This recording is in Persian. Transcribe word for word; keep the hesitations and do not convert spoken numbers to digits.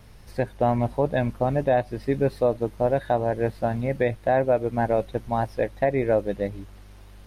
استخدام خود امکان دسترسی به سازوکار خبررسانی بهتر و به مراتب موثرتری را بدهید.